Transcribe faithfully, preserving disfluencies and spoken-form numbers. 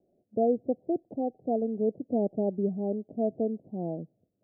There is a food court selling roti prata behind Catherine's house.